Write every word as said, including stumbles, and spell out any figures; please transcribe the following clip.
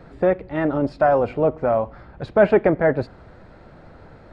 Thick and unstylish look though, especially compared to